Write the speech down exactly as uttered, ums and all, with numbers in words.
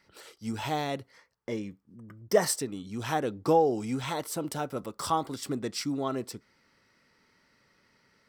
You had a destiny, you had a goal, you had some type of accomplishment that you wanted to